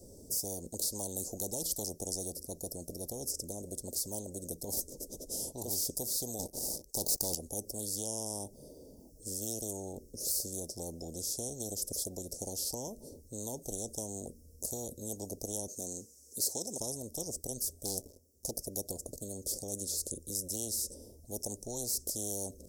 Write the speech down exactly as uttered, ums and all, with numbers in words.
максимально их угадать, что же произойдет, как к этому подготовиться, тебе надо быть максимально быть готов ко всему, так скажем. Поэтому я верю в светлое будущее, верю, что все будет хорошо, но при этом к неблагоприятным исходам разным тоже, в принципе, как-то готов, как минимум психологически. И здесь, в этом поиске,